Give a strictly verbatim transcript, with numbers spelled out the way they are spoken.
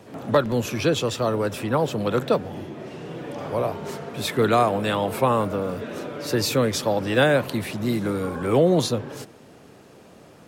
Bah, le bon sujet, ça sera la loi de finances au mois d'octobre. Voilà. Puisque là, on est en fin de session extraordinaire qui finit le, le onze.